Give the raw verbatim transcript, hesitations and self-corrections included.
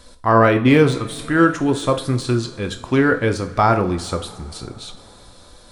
Our ideas of spiritual substances as clear as of bodily substances.